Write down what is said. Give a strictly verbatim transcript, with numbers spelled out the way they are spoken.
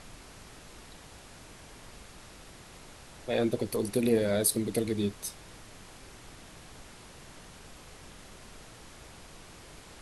يعني انت كنت قلت لي عايز كمبيوتر جديد.